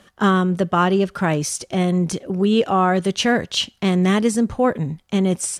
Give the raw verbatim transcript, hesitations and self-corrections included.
um, the body of Christ, and we are the church, and that is important. And it's